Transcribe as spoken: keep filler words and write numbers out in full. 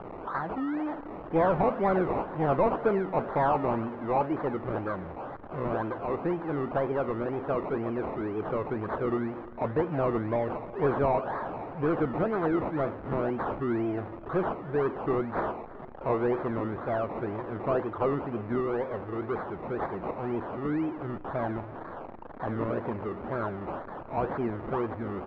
Well, helplines, you know, that's been a problem well before the pandemic. And I think when we take it as a manufacturing industry, the social utility, a bit more than most, is that there's a generation of parents who push their kids away from manufacturing. In fact, according to the Bureau of Labor Statistics, only three in ten Americans or parents actually encourage their